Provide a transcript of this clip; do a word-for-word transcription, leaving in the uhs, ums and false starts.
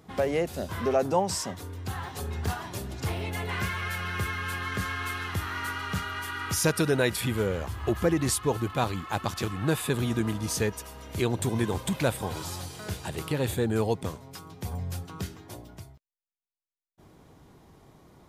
Paillettes, de la danse. Saturday Night Fever, au Palais des Sports de Paris à partir du neuf février deux mille dix-sept et en tournée dans toute la France, avec R F M et Europe un.